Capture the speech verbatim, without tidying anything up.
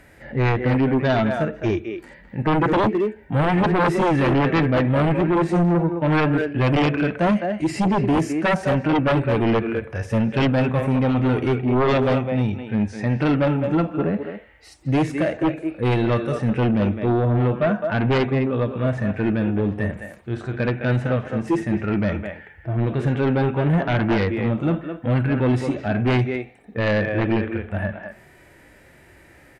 twenty-two का answer A. twenty-three monetary policy is regulated by, monetary policy हम लोग कौन रेगुलेट करता है? किसी भी देश का सेंट्रल बैंक रेगुलेट करता है। सेंट्रल बैंक ऑफ इंडिया मतलब एक वो या बैंक नहीं, सेंट्रल बैंक मतलब पूरे देश का एक लौता सेंट्रल बैंक, तो वो हम लोग का आरबीआई को हम लोग अपना सेंट्रल बैंक बोलते हैं। तो इसका correct answer option C central bank. तो हम लोग का सेंट्रल बैंक कौन है? आरबीआई। तो मतलब मॉनेटरी पॉलिसी आरबीआई रेगुलेट करता है।